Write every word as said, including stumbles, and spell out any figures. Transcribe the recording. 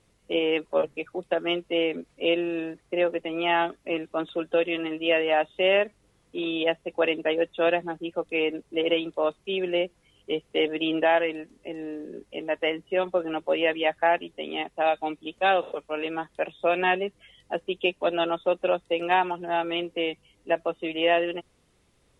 eh, porque justamente él creo que tenía el consultorio en el día de ayer y hace cuarenta y ocho horas nos dijo que le era imposible este, brindar el, el, el atención porque no podía viajar y tenía estaba complicado por problemas personales. Así que cuando nosotros tengamos nuevamente la posibilidad de una